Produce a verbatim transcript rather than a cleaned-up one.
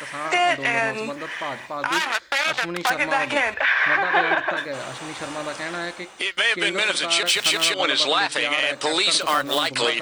ਅੰਦੋਲਨ ਨਾਲ ਸੰਬੰਧਿਤ ਭਾਜਪਾ ਦੀ ਅਸ਼ਵਨੀ ਸ਼ਰਮਾ ਵੱਡਾ ਬਿਆਨ ਦਿੱਤਾ ਗਿਆ। ਅਸ਼ਵਨੀ ਸ਼ਰਮਾ ਦਾ ਕਹਿਣਾ ਹੈ ਕਿ